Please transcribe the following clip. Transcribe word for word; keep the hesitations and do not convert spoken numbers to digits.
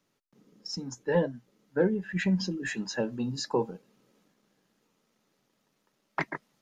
Since then, very efficient solutions have been discovered.